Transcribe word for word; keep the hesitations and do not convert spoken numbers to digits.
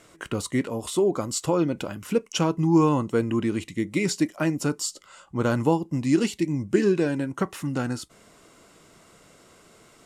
Das geht auch so ganz toll mit einem Flipchart nur und wenn du die richtige Gestik einsetzt und mit deinen Worten die richtigen Bilder in den Köpfen deines